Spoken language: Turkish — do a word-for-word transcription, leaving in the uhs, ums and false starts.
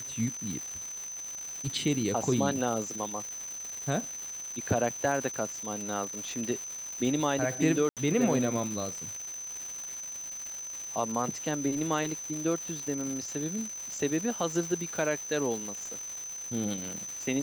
yükleyip içeriye koyayım. Kasman lazım ama. He? Bir karakter de kasman lazım. Şimdi benim aylık karakteri bin dört yüz benim mi oynamam lazım? Abi mantıken benim aylık bin dört yüz dememin sebebim sebebi hazırda bir karakter olması. Hmm. Senin